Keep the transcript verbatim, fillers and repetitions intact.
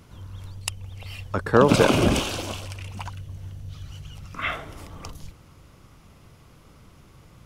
A curl tip.